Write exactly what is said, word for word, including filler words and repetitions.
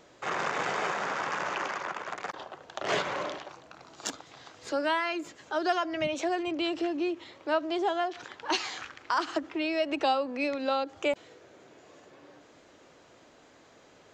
सो so guys अब तक आपने मेरी शक्ल नहीं देखी होगी, मैं अपनी शक्ल आखिरी में दिखाऊंगी व्लॉग के।